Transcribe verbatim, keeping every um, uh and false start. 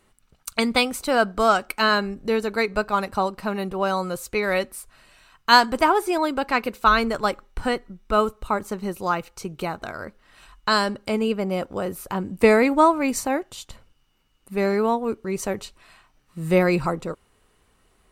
And thanks to a book, um, there's a great book on it called Conan Doyle and the Spirits. Uh, but that was the only book I could find that like put both parts of his life together. Um, and even it was um, very well researched, very well researched, very hard to